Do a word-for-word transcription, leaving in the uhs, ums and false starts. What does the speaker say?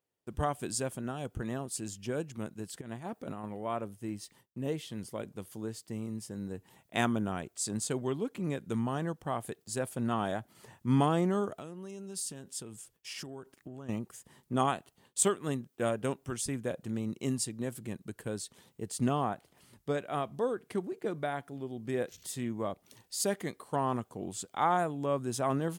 the prophet Zephaniah pronounces judgment that's going to happen on a lot of these nations like the Philistines and the Ammonites. And so we're looking at the minor prophet Zephaniah, minor only in the sense of short length, not certainly uh, don't perceive that to mean insignificant, because it's not. But uh, Bert, could we go back a little bit to uh, Second Chronicles? I love this. I'll never